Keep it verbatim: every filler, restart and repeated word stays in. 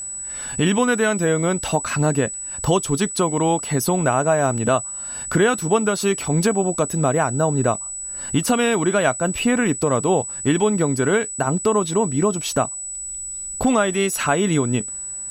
일본에 대한 대응은 더 강하게, 더 조직적으로 계속 나아가야 합니다. 그래야 두 번 다시 경제보복 같은 말이 안 나옵니다. 이참에 우리가 약간 피해를 입더라도 일본 경제를 낭떠러지로 밀어줍시다. 콩 아이디 사일이오님,